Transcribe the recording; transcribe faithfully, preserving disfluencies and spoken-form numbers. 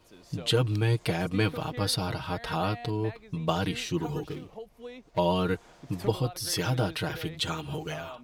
जब मैं कैब में वापस आ रहा था तो बारिश शुरू हो गई और बहुत ज़्यादा ट्रैफिक जाम हो गया।